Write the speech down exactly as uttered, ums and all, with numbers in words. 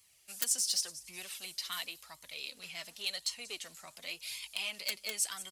This is just a beautifully tidy property. We have again a two bedroom property and it is under